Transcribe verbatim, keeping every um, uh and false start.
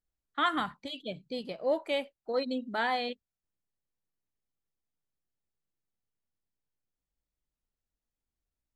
हाँ हाँ ठीक है ठीक है, ओके, कोई नहीं, बाय।